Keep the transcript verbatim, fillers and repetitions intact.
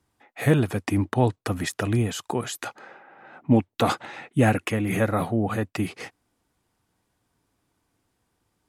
Helvetin polttavista lieskoista. Mutta, järkeili herra Huu heti,